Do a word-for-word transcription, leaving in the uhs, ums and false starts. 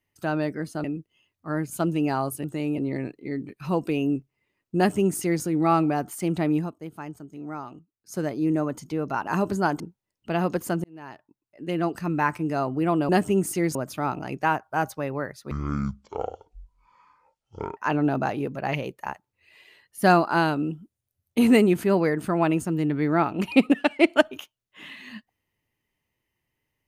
stomach or something or something else and thing, and you're you're hoping nothing's seriously wrong, but at the same time you hope they find something wrong so that you know what to do about it. I hope it's not, but I hope it's something that they don't come back and go, we don't know nothing seriously what's wrong. Like that that's way worse. We, I hate that. I don't know about you, but I hate that. So um and then you feel weird for wanting something to be wrong. Like